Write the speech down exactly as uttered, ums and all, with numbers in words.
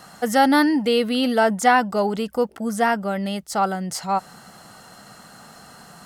प्रजनन देवी लज्जा गौरीको पूजा गर्ने चलन छ।